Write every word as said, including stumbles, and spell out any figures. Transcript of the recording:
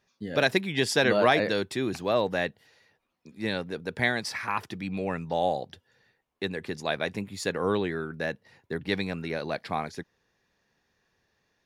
Yeah. But I think you just said it but right, I, though, too, as well, that, you know, the, the parents have to be more involved in their kids' life. I think you said earlier that they're giving them the electronics. They're